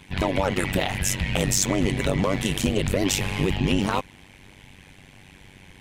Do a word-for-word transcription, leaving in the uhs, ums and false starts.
the Wonder Pets, and swing into the Monkey King adventure with me, Howard.